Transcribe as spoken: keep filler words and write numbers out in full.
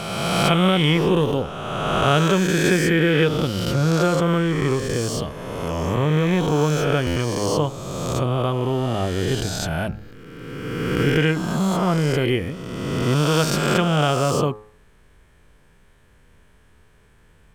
한난 이후로도 안정지대 지뢰였던 윤자점을 비롯해서 여러 명의 도원자가 임명돼서 전방으로 나가게 됐지만 그들을 운영하는 자리에 민도가 직접 나가서